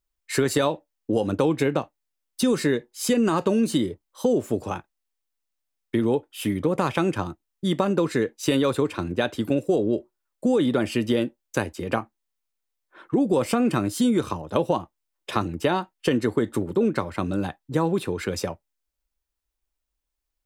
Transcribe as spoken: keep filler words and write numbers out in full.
赊销我们都知道，就是先拿东西后付款。比如许多大商场一般都是先要求厂家提供货物，过一段时间再结账。如果商场信誉好的话，厂家甚至会主动找上门来要求赊销。